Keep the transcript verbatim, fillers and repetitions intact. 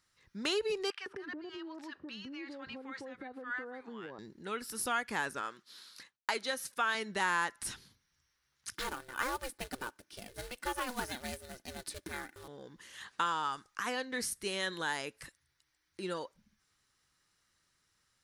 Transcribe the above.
Maybe Nick is going to be able to be there twenty-four seven for everyone. Notice the sarcasm. I just find that, I don't know, I always think about the kids. And because I wasn't raised in a two-parent home, um, I understand, like, you know,